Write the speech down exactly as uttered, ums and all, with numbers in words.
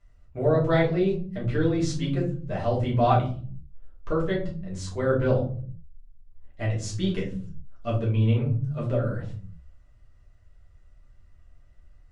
More uprightly and purely speaketh the healthy body, perfect and square built, and it speaketh of the meaning of the earth.